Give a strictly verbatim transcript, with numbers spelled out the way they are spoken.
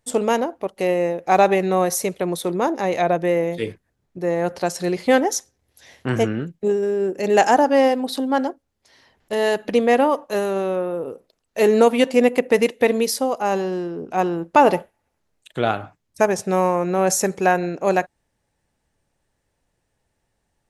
musulmana, porque árabe no es siempre musulmán, hay árabe Sí. de otras religiones. Ujú. El- en la árabe musulmana, eh, primero eh, el novio tiene que pedir permiso al, al padre, Claro. ¿sabes? No, no es en plan, hola,